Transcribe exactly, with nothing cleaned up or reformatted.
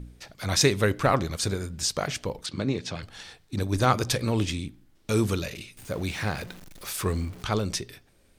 And I say it very proudly, and I've said it at the dispatch box many a time, you know, without the technology overlay that we had from Palantir,